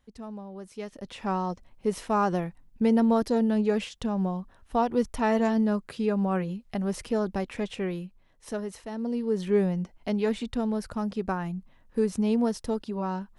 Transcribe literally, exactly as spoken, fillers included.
Yoshitomo was yet a child. His father, Minamoto no Yoshitomo, fought with Taira no Kiyomori and was killed by treachery, so his family was ruined, and Yoshitomo's concubine, whose name was Tokiwa,